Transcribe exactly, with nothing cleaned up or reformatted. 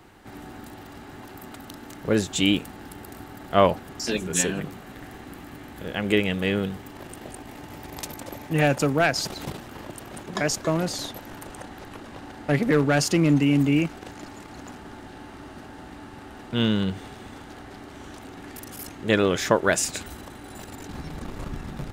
What is G? Oh, sitting down. Sitting. I'm getting a moon. Yeah, it's a rest. Rest bonus. Like if you're resting in D and D. Hmm. Get a little short rest.